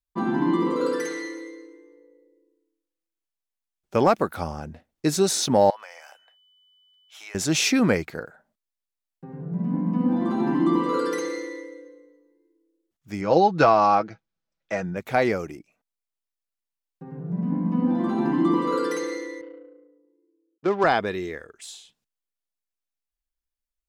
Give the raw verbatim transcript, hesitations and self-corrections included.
The leprechaun is a small man. He is a shoemaker. The old dog and the coyote. The rabbit ears.